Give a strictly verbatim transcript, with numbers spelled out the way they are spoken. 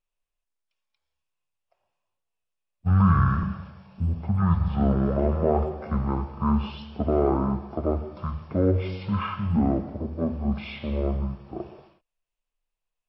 Lì utilizza una macchina che estrae tratti tossici dalla propria personalità.